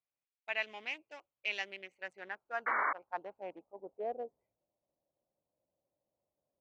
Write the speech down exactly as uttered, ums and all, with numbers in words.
Para el momento, en la administración actual de nuestro alcalde Federico Gutiérrez